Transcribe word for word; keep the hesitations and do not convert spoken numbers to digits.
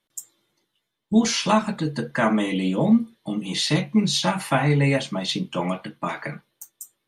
Hoe slagget it de kameleon om ynsekten sa feilleas mei syn tonge te pakken?